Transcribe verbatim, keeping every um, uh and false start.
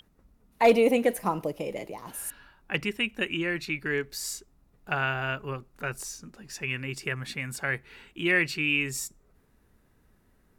I do think it's complicated, yes. I do think the E R G groups, uh, well, that's like saying an A T M machine, sorry. E R Gs